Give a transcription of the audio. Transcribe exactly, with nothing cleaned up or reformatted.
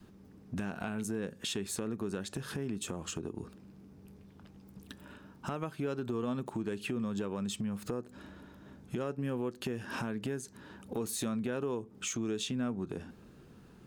در عرض شش سال گذشته خیلی چاق شده بود. هر وقت یاد دوران کودکی و نوجوانیش می افتاد یاد می آورد که هرگز عصیانگر و شورشی نبوده.